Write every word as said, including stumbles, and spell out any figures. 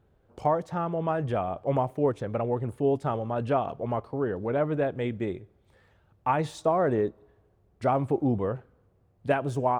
part-time on my job, on my fortune, but I'm working full-time on my job, on my career, whatever that may be. I started driving for Uber. That was why